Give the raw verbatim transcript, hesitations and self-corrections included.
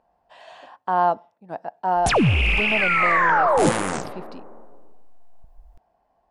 Uh, you know, uh, women and men in their forties and fifties.